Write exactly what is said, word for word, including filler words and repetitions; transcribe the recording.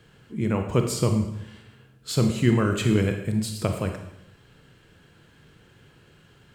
you know, put some some humor to it and stuff like that.